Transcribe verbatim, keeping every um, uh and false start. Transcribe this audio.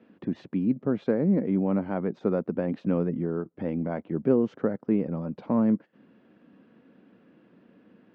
to speed per se. You want to have it so that the banks know that you're paying back your bills correctly and on time.